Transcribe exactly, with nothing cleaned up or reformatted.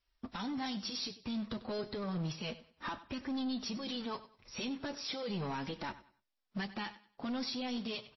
万が一失点と好投を見せ、はっぴゃくににちぶりの先発勝利を挙げた。また、この試合で